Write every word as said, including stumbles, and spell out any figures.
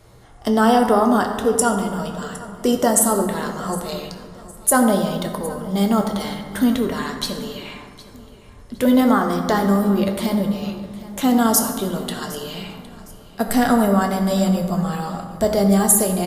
အနာရောက်တော့မှထိုကြောက်နေတော့မှာတီးတန့်ဆောက်လုပ်ထားတာမဟုတ်ပဲကြောက်နေရင်တကူနန်းတော်တံထွင်းထူထားတာဖြစ်လေတယ်အတွင်းထဲမှာလည်းတိုင်လုံးကြီးအခန်းတွေနဲ့ခန်းနာစွာပြုလုပ်ထားလေတယ်အခန်းအဝင်ဝါနဲ့နေရံတွေပေါ်မှာတော့ပတ်တန်များစိန်နဲ့